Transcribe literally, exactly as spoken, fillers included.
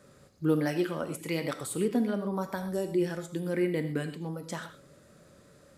Belum lagi kalau istri ada kesulitan dalam rumah tangga, dia harus dengerin dan bantu memecah